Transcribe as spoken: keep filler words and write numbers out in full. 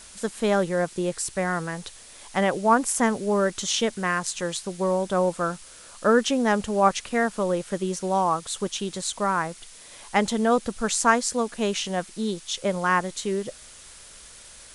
the failure of the experiment, and at once sent word to shipmasters the world over, urging them to watch carefully for these logs which he described, and to note the precise location of each in latitude